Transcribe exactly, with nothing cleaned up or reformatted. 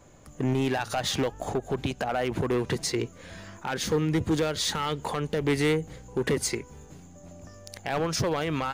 নীল আকাশ লক্ষ কোটি তারায় ভরে উঠেছে, আর সন্ধি পূজার শাঁখ ঘণ্টা বেজে উঠেছে। এমন সময় মা